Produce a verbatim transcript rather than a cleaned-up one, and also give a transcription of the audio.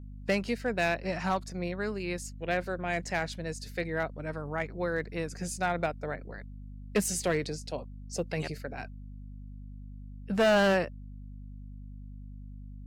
Thank you for that. It helped me release whatever my attachment is to figure out whatever right word is, because it's not about the right word. It's the story you just told. So thank yep. you for that. The